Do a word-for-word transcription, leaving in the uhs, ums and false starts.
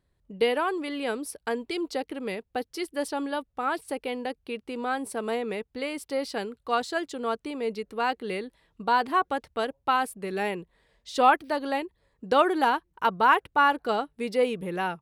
Deron Williams अन्तिम चक्रमे पच्चीस दशमलव पाँच सेकण्डक कीर्तिमान समयमे प्लेस्टेशन कौशल चुनौतीमे जीतबाक लेल बाधा पथ पर पास देलनि, शॉट दागलनि, दौड़लाह आ बाट पार कऽ विजयी भेलाह।